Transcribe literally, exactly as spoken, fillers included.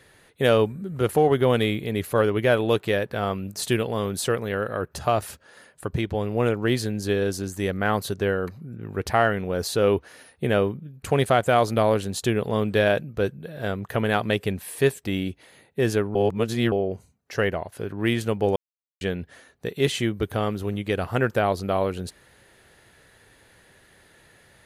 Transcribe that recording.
you know, before we go any any further, we got to look at um, student loans. Certainly are, are tough for people, and one of the reasons is is the amounts that they're retiring with. So, you know, twenty-five thousand dollars in student loan debt, but um, coming out making fifty is a reasonable trade-off, a reasonable. The issue becomes when you get one hundred thousand dollars in